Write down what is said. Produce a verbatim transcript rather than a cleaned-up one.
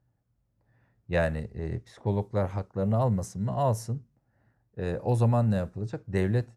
Yani, eee, psikologlar haklarını almasın mı? Alsın. Eee, o zaman ne yapılacak? Devlet